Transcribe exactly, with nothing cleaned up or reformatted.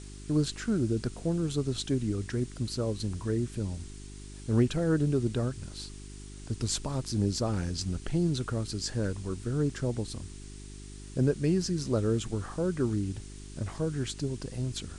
It was true that the corners of the studio draped themselves in gray film and retired into the darkness, that the spots in his eyes and the pains across his head were very troublesome, and that Maisie's letters were hard to read and harder still to answer.